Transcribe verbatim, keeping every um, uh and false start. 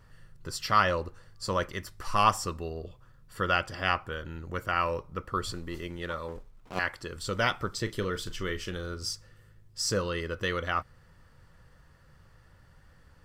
this child. So like it's possible for that to happen without the person being, you know, active. So that particular situation is silly that they would have.